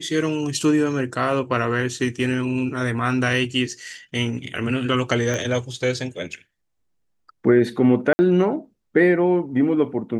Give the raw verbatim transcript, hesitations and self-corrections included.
hicieron un estudio de mercado para ver si tienen una demanda X en, al menos en la localidad en la que ustedes se encuentran? Pues como tal no, pero vimos la oportunidad